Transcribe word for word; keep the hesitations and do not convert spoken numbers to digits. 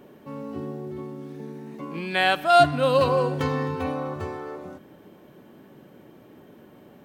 never know.